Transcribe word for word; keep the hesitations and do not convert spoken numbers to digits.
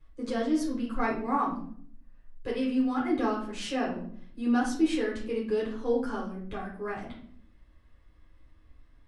The judges will be quite wrong. But if you want a dog for show, you must be sure to get a good whole color dark red.